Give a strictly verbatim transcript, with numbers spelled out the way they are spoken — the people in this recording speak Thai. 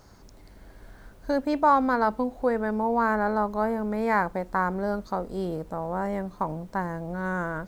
คือพี่บอมมาเราเพิ่งคุยไปเมื่อวานแล้วเราก็ยังไม่อยากไปตามเรื่องเขาอีกแต่ว่ายังของแต่งอ่ะ